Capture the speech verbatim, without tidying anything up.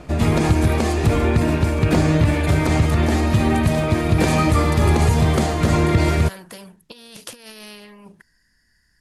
Y que